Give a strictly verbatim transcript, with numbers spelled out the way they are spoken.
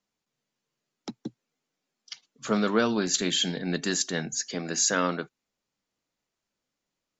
From the railway station in the distance came the sound of